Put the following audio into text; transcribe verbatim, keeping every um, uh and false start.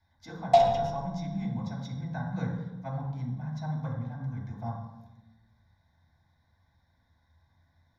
chữa khỏi bệnh cho sáu mươi chín nghìn một trăm chín mươi tám người và một nghìn ba trăm bảy mươi lăm người tử vong.